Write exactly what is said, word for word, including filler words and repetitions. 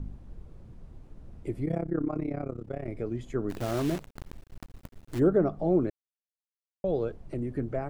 if you have your money out of the bank, at least your retirement, you're going to own it, control it, and you can back